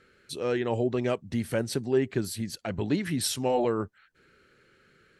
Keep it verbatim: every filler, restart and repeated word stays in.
uh, you know, holding up defensively because he's, I believe he's smaller